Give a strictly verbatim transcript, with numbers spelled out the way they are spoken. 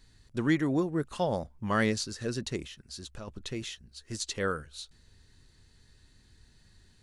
The reader will recall Marius's hesitations, his palpitations, his terrors.